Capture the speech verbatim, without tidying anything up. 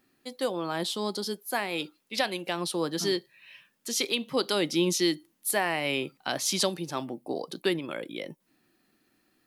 对我们来说，就是在就像您刚刚说的，就是、嗯、这些 input 都已经是在呃稀松平常不过，就对你们而言。